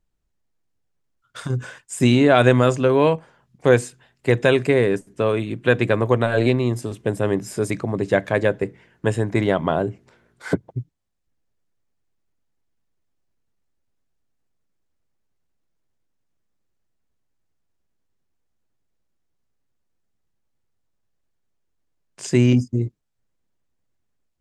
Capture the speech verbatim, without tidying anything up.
Sí, además luego, pues, ¿qué tal que estoy platicando con alguien y en sus pensamientos así como de ya cállate? Me sentiría mal. Sí, sí.